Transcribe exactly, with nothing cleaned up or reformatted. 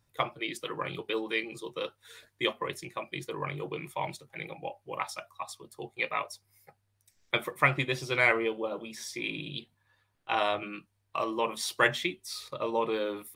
companies that are running your buildings or the, the operating companies that are running your wind farms, depending on what, what asset class we're talking about. And fr frankly, this is an area where we see um, a lot of spreadsheets, a lot of